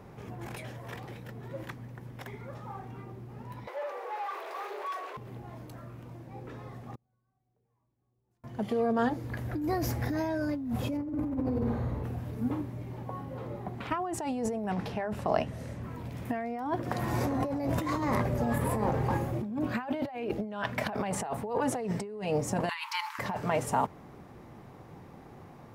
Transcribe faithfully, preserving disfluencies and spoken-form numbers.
Abdul Rahman? This kind of like Germany. How was I using them carefully? Mariella? I didn't cut yourself. Mm-hmm. How did I not cut myself? What was I doing so that I didn't cut myself?